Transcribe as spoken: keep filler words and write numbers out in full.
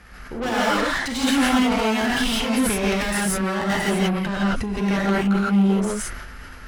Well, did you find a young king there as well as they went up through the gathering ghouls?